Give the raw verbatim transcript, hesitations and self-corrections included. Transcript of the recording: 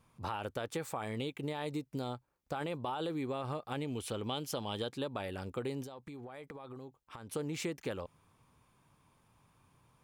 भारताचे फाळणेक न्याय दितना ताणें बालविवाह आनी मुसलमान समाजांतल्या बायलांकडेन जावपी वायट वागणूक हांचो निशेध केलो.